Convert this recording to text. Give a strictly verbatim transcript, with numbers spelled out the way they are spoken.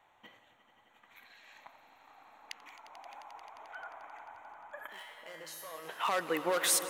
And his phone hardly works.